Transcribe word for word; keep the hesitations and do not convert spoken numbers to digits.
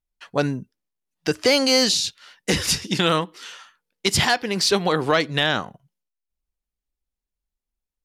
When the thing is, it's, you know, it's happening somewhere right now.